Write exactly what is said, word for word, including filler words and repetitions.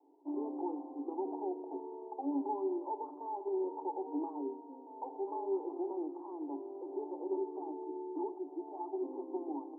Uyabona nobokhokho umboyi obuhakekho ovumayo ovumayo evuma ngekhanda eveza elomhlathi nokugijika komphefumulo